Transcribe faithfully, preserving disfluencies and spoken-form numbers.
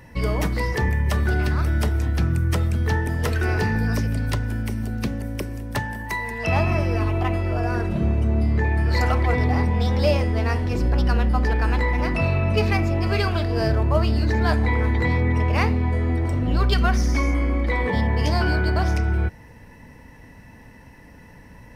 நீங்களே வேணா கெஸ் பண்ணி கமெண்ட் பாக்ஸில் கமெண்ட் பண்ணுங்க. ஓகே ஃப்ரெண்ட்ஸ், இந்த வீடியோ உங்களுக்கு ரொம்பவே யூஸ்ஃபுல்லாக இருக்கும் நான் நினைக்கிறேன். YouTubers, beginner YouTubers